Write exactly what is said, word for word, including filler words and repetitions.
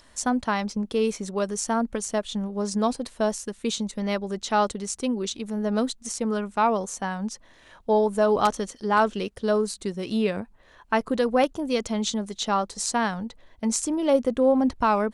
Sometimes, in cases where the sound perception was not at first sufficient to enable the child to distinguish even the most dissimilar vowel sounds, although uttered loudly close to the ear, I could awaken the attention of the child to sound and stimulate the dormant power